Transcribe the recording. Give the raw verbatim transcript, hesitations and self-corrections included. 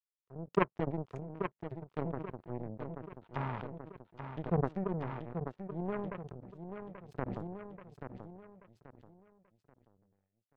본격적인 본격적인 정보를 보이는데 아 이건 틀렸냐 이건 이명박 이명박 이명박